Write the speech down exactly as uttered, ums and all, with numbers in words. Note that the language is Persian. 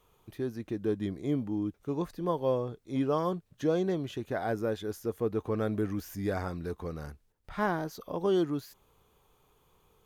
تزی که دادیم این بود که گفتیم آقا ایران جایی نمیشه که ازش استفاده کنن به روسیه حمله کنن. پس آقای روسی